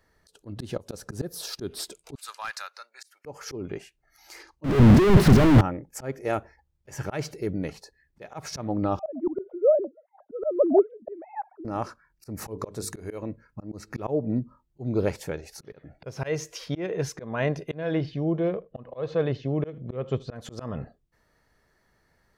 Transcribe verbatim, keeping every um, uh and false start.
und dich auf das Gesetz stützt und so weiter, dann bist du doch schuldig. Und in dem Zusammenhang zeigt er, es reicht eben nicht, der Abstammung nach, nach zum Volk Gottes gehören. Man muss glauben, um gerechtfertigt zu werden. Das heißt, hier ist gemeint, innerlich Jude und äußerlich Jude gehört sozusagen zusammen.